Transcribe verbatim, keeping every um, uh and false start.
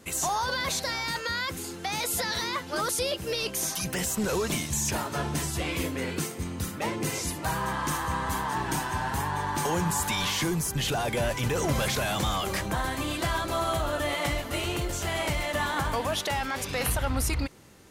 Obersteiermark bessere Musikmix. Die besten Oldies. Und die schönsten Schlager in der Obersteiermark. Obersteiermarks bessere Musikmix.